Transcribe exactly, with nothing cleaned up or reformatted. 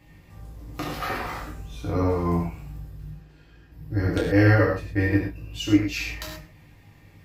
So we have the air activated switch.